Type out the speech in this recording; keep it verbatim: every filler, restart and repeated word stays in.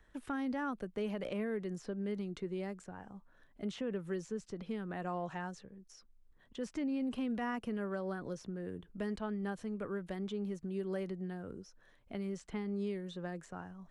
to find out that they had erred in submitting to the exile and should have resisted him at all hazards. Justinian came back in a relentless mood, bent on nothing but revenging his mutilated nose and his ten years of exile.